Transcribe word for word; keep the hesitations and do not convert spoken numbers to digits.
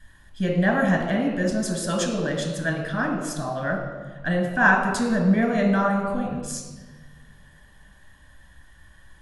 He had never had any business or social relations of any kind with Stolliver, and in fact the two had merely a nodding acquaintance.